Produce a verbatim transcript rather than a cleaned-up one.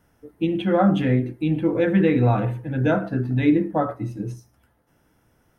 integrated into everyday life and adapted to daily practices.